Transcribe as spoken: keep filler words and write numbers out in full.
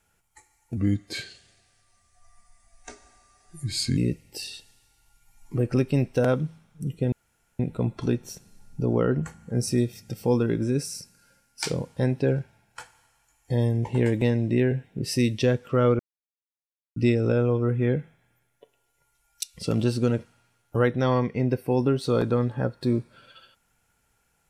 bit. You see it by clicking tab. You can complete the word and see if the folder exists. So enter, and here again dir. You see Jack Router D L L over here. So I'm just gonna, right now I'm in the folder, so I don't have to